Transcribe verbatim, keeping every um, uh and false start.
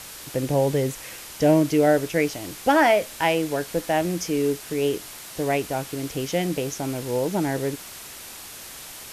been told is don't do arbitration. But I worked with them to create the right documentation based on the rules on arbitration.